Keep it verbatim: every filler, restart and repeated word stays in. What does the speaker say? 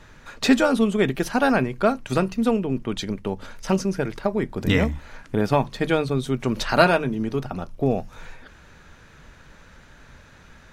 최주환 선수가 이렇게 살아나니까 두산 팀성동도 지금 또 상승세를 타고 있거든요. 예. 그래서 최주환 선수 좀 잘하라는 의미도 담았고